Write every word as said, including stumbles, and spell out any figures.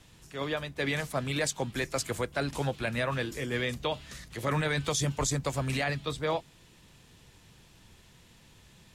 que obviamente vienen familias completas, que fue tal como planearon el, el evento, que fuera un evento cien por ciento familiar. Entonces veo